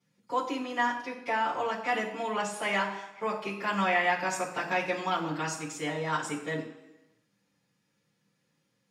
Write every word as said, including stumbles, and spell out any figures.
Kotiminä tykkää olla kädet mullassa ja ruokkii kanoja ja kasvattaa kaiken maailman kasviksia ja sitten